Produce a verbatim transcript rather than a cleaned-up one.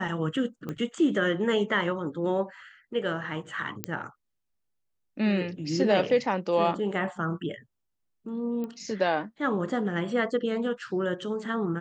来我就我就记得那一带有很多那个海产这样，嗯，是的，非常多，就应该方便。嗯，是的。像我在马来西亚这边，就除了中餐，我们